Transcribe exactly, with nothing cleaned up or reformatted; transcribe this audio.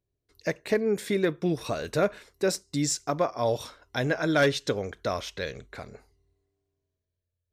erkennen viele Buchhalter, dass dies aber auch eine Erleichterung darstellen kann.